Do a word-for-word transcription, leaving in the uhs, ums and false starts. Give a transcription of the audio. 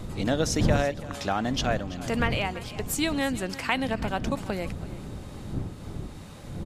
Innere Sicherheit und klaren Entscheidungen. Denn mal ehrlich, Beziehungen sind keine Reparaturprojekte.